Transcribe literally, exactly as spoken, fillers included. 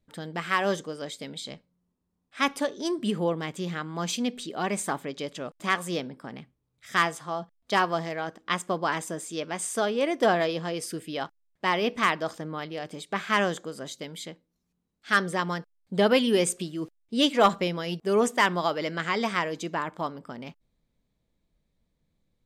تون به حراج گذاشته میشه. حتی این بی‌حرمتی هم ماشین پی آر سافرجت رو تغذیه میکنه. خزها، جواهرات، اسباب اساسیه و سایر دارایی‌های سوفیا برای پرداخت مالیاتش به حراج گذاشته میشه. همزمان دبلیو اس پی یو یک راهپیمایی درست در مقابل محل حراجی برپا میکنه.